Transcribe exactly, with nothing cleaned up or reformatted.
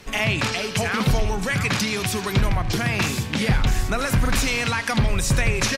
Hey, hoping for a record deal to ignore my pain. Yeah, now let's pretend like I'm on the stage.